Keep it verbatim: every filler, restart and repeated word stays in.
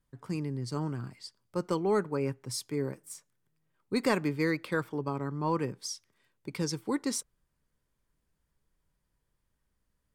clean in his own eyes, but the Lord weigheth the spirits. We've got to be very careful about our motives, because if we're dis-